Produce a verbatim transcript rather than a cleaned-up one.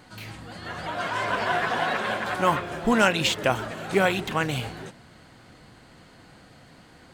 noh, punalista ja itmane.